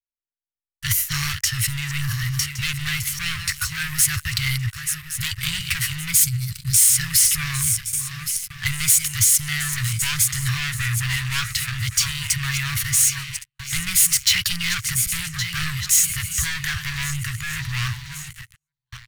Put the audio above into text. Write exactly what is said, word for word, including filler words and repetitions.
The thought of New England made my throat close up again. The ache of missing it was so strong. I missed the smell of Boston Harbor when I walked from the tee to my office. I missed checking out the big boats that pulled up along the boardwalk.